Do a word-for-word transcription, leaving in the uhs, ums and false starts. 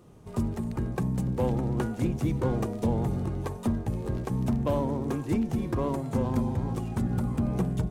Bom, Didi, bom, bom. Bom, Didi, bom, bom.